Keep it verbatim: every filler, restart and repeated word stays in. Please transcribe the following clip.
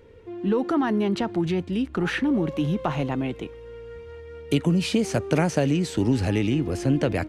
लोकमान्यांच्या पूजेतली कृष्णमूर्तीही पाहायला मिळते. एकोणीसशे सतरा साली सुरू झालेली वसंत व्याख्यान